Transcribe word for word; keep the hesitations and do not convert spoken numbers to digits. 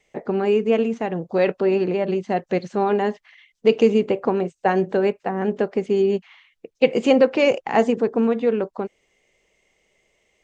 como de idealizar un cuerpo, de idealizar personas, de que si te comes tanto de tanto, que si, que siento que así fue como yo lo